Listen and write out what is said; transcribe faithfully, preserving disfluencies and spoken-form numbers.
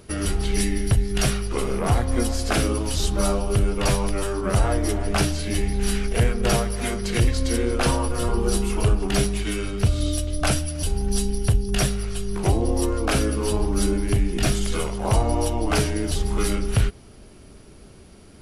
But I can still smell it on her raggedy tee, and I can taste it on her lips when we kissed. Poor little Liddy used to always quit.